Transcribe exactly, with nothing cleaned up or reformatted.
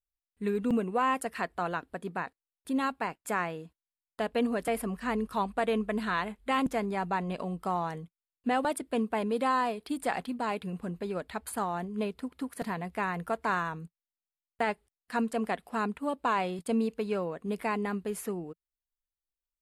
หรือดูเหมือนว่าจะขัดต่อหลักปฏิบัติที่น่าแปลกใจแต่เป็นหัวใจสำคัญของประเด็นปัญหาด้านจรรยาบรรณในองค์กรแม้ว่าจะเป็นไปไม่ได้ที่จะอธิบายถึงผลประโยชน์ทับซ้อนในทุกๆสถานการณ์ก็ตามแต่คำจำกัดความทั่วไปจะมีประโยชน์ในการนำไปสู่